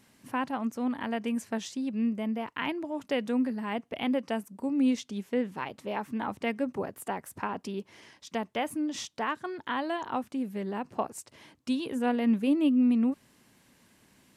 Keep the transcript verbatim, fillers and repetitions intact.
Vater und Sohn allerdings verschieben, denn der Einbruch der Dunkelheit beendet das Gummistiefel-Weitwerfen auf der Geburtstagsparty. Stattdessen starren alle auf die Villa Post. Die soll in wenigen Minuten